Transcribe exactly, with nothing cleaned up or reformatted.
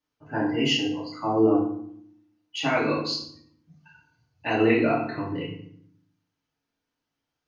A plantation was called the Chagos, a legal company.